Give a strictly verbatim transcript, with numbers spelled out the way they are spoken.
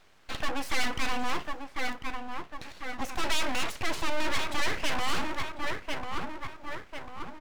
करेंगे करेंगे उसके बाद नेक्स्ट क्वेश्चन में बच्चों